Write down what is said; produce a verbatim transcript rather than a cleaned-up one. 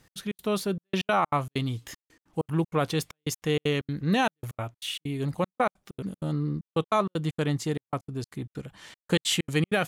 Hristos deja a venit. Ori lucrul acesta este neadevărat și în contrast, în totală diferențiere față de Scriptură. Căci venirea